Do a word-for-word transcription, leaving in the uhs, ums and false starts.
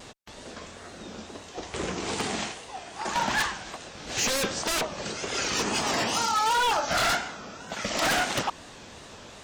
Shit, stop!